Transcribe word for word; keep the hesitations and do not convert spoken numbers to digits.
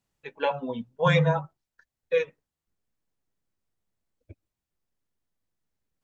película muy buena. Eh,